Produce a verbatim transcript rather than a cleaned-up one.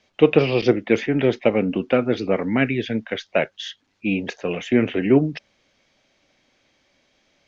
Totes les habitacions estaven dotades d'armaris encastats i instal·lacions de llums.